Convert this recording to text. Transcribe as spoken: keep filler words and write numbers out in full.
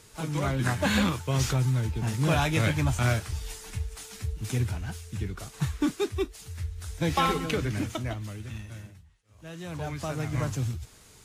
わかんないけどね。これあげときます。いけるかな？いけるか。今日でないですね、あんまりね。ラジオラッパーザキバチョフ。